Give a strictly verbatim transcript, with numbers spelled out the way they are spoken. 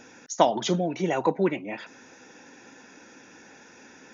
สองชั่วโมงที่แล้วก็พูดอย่างเงี้ยครับ